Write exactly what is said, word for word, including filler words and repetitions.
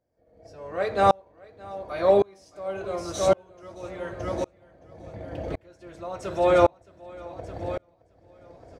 So right now, right now, I always started on the slow dribble here, dribble here, dribble here, because there's lots of oil, lots of oil, lots of oil, lots of oil.